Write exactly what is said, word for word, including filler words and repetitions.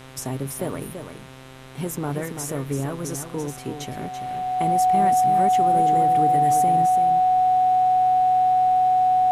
side of Philly. His mother, Sylvia, was a school teacher, and his parents virtually lived within the same